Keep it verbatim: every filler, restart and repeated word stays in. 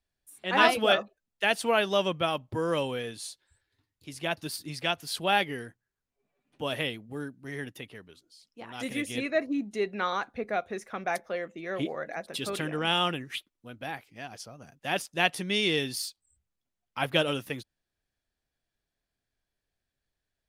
And that's what so. that's what I love about Burrow is he's got this he's got the swagger, but hey, we're we're here to take care of business. Yeah. Did you see that he did not pick up his comeback player of the year he award at the just podium. Turned around and went back. Yeah, I saw that. That's that to me is I've got other things.